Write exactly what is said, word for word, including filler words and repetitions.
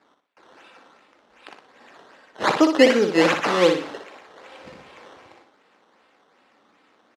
Кто ты любишь, Флойд?